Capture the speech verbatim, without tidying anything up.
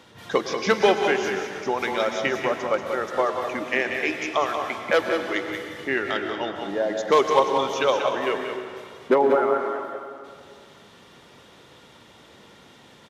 Coach Jimbo Fisher joining us here, brought to you by Claire's Barbecue and H R P every week here on your home for the Ags. Coach, welcome to the show. How are you? No, man.